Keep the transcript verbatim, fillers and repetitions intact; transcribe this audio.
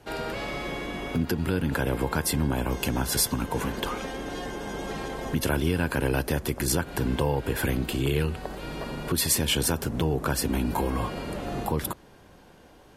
Întâmplări în care avocații nu mai erau chemați să spună cuvântul. Mitraliera care l-a tăiat exact în două pe Frank Yale fusese așezată două case mai încolo, colț